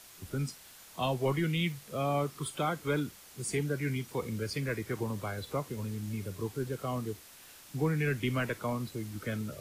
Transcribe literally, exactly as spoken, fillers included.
Friends, uh, what do you need uh, to start? Well, the same that you need for investing, that if you're going to buy a stock, you're going to need a brokerage account, you're going to need a demat account, so you can